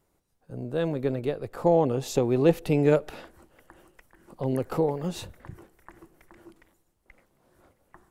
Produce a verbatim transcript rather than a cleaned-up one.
And then we're going to get the corners, so we're lifting up on the corners.